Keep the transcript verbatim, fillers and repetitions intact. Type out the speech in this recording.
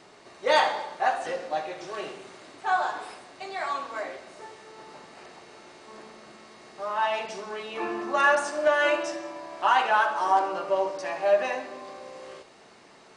Yeah, that's it, like a dream. Tell us, in your own words. I dreamed last night I got on the boat to heaven.